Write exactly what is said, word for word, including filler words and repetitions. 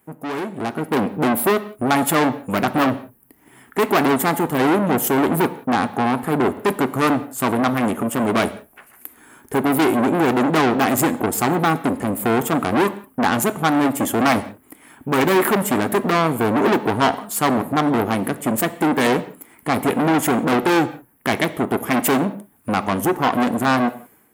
Cuối là các tỉnh Bình Phước, Lai Châu và Đắk Nông. Kết quả điều tra cho thấy một số lĩnh vực đã có thay đổi tích cực hơn so với năm hai nghìn không trăm mười bảy. Thưa quý vị, những người đứng đầu đại diện của sáu mươi ba tỉnh thành phố trong cả nước đã rất hoan nghênh chỉ số này, bởi đây không chỉ là thước đo về nỗ lực của họ sau một năm điều hành các chính sách kinh tế, cải thiện môi trường đầu tư, cải cách thủ tục hành chính, mà còn giúp họ nhận ra